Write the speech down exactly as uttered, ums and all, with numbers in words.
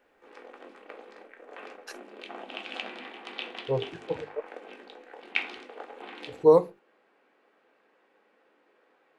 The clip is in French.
Bon, pourquoi?